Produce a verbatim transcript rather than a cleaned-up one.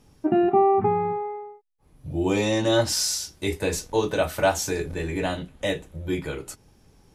Buenas, esta es otra frase del gran Ed Bickert.